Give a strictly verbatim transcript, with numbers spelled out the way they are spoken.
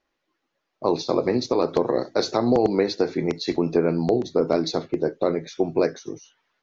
Els elements de la torre estan molt més definits i contenen molts detalls arquitectònics complexos.